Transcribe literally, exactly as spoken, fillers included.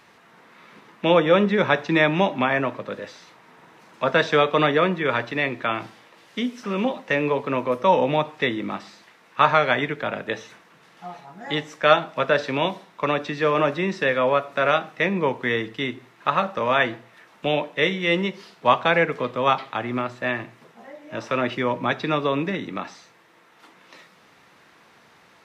もうよんじゅうはちねんも前のことです。私はこのよんじゅうはちねんかん、いつも天国のことを思っています。母がいるからです。いつか私もこの地上の人生が終わったら天国へ行き、母と会い、もう永遠に別れることはありません。その日を待ち望んでいます。